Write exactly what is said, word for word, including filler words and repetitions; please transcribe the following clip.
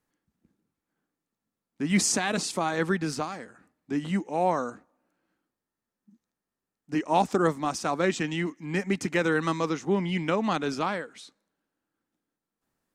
that you satisfy every desire, that you are the author of my salvation. You knit me together in my mother's womb. You know my desires.